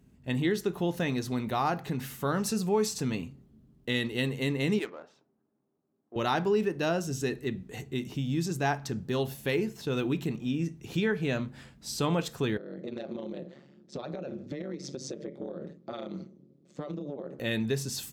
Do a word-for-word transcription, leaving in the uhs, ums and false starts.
And here's the cool thing is when God confirms his voice to me in, in, in any of us, what I believe it does is that it, it, he uses that to build faith so that we can e- hear him so much clearer in that moment. So I got a very specific word um, from the Lord. And this is